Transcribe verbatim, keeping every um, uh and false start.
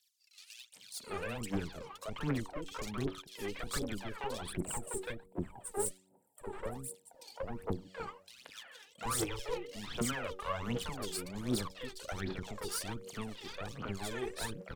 C'est vraiment du hasard. Quand on écoute, comme d'autres, il y a quelqu'un de différent dans son propre texte pour profane, avec l'auditeur. Dans ces essais, il s'amène à un ensemble de nouveaux artistes avec des compositions qui ont été révélées à